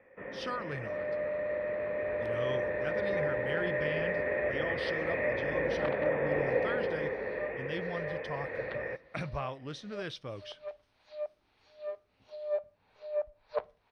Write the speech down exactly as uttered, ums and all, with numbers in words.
Certainly not. You know, Bethany and her merry band, they all showed up at the jail oversight board meeting on Thursday, and they wanted to talk about, listen to this, folks.